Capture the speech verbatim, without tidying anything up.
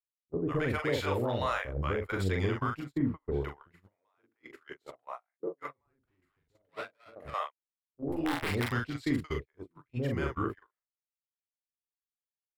We're becoming self-reliant by investing in emergency food storage from Patriot Supply. Go to patriot supply dot com. World Emergency Food is for each member of your